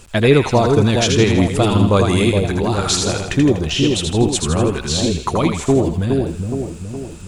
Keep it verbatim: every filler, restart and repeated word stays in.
At eight o'clock the next day we found by the aid of the glass that two of the ship's boats were out at sea, quite full of men.